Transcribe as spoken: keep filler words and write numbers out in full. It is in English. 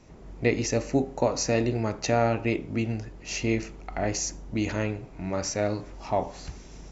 There IS A Food Court Selling Matcha Red Bean Shaved Ice behind Marcel's House